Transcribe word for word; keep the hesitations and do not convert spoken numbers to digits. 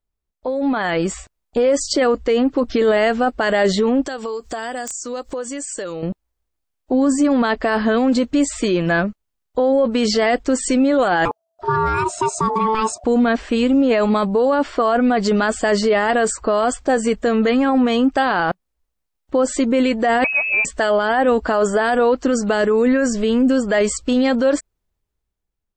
ou mais. Este é o tempo que leva para a junta voltar à sua posição. Use um macarrão de piscina ou objeto similar. Relaxe sobre uma espuma firme é uma boa forma de massagear as costas e também aumenta a possibilidade de estalar ou causar outros barulhos vindos da espinha dorsal.